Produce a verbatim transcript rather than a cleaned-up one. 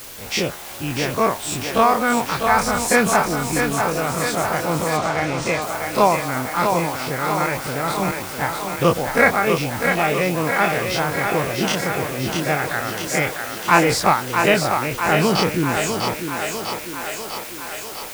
Cioè, i Giancoro si tornano a casa senza punti della trasferta contro la Paganese, tornano a conoscere l'amarezza della sconfitta dopo tre pareggi in fila e vengono aggreggiati a quota diciassette punti dalla Caranese. Alle spalle del Valletta non c'è più nessuno.